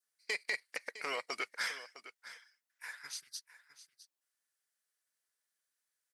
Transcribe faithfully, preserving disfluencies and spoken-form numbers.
الموضوع الموضوع